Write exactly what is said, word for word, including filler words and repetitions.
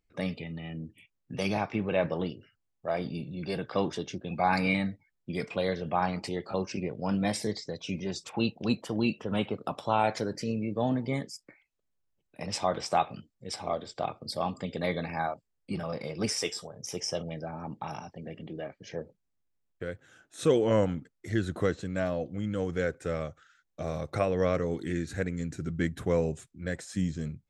thinking, and they got people that believe, right? You you get a coach that you can buy in, you get players to buy into your coach, you get one message that you just tweak week to week to make it apply to the team you're going against, and it's hard to stop them. It's hard to stop them. So I'm thinking they're going to have, you know, at least six wins, six, seven wins. I, I think they can do that for sure. Okay. So um, here's a question. Now, we know that uh, uh, Colorado is heading into the Big twelve next season.